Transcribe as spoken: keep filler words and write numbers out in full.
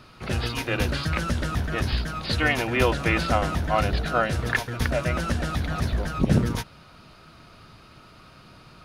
You can see that it's, it's steering the wheels based on, on its current compass setting.